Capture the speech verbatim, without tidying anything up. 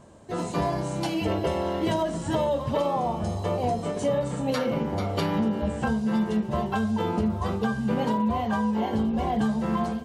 You're so cold, it's just me. You're so mellow, mellow, mellow, mellow, mellow.